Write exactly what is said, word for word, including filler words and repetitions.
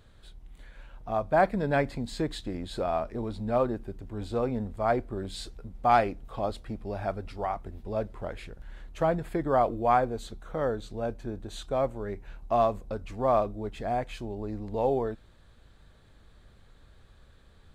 Uh, back in the nineteen sixties, uh, it was noted that the Brazilian viper's bite caused people to have a drop in blood pressure. Trying to figure out why this occurs led to the discovery of a drug which actually lowered